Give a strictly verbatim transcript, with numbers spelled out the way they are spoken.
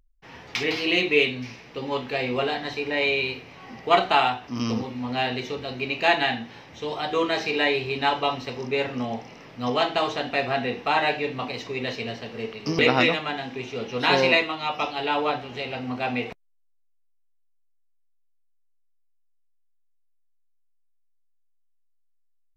Grade eleven, tungod kay wala na sila kwarta, mm. tungod mga lisod ang ginikanan. So aduna sila hinabang sa gobyerno nga one thousand five hundred para gyud maka-eskwela sila sa grade eleven. Libre naman ang tuition. So, so na sila yung mga pang-alawan so sa ilang magamit.